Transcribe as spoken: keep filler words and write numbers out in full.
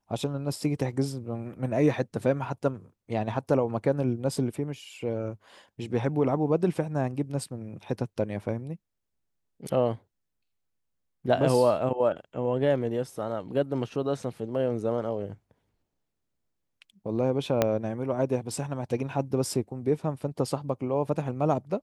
عشان الناس تيجي تحجز من من اي حته، فاهم؟ حتى م- يعني حتى لو مكان الناس اللي فيه مش مش بيحبوا يلعبوا بدل، فاحنا هنجيب ناس من حتت تانية، فاهمني؟ اه. لا هو بس هو هو جامد يا اسطى، انا بجد المشروع ده اصلا في دماغي من زمان قوي يعني. والله يا باشا نعمله عادي، بس احنا محتاجين حد بس يكون بيفهم. فانت صاحبك اللي هو فتح الملعب ده،